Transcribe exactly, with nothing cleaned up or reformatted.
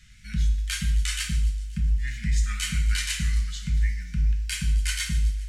Usually start in a bass drum or something and